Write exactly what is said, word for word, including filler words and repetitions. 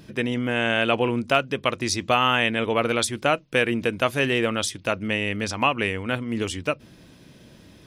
Tenim eh, la voluntat de participar en el govern de la ciutat per intentar fer Lleida una ciutat me, més amable, una millor ciutat.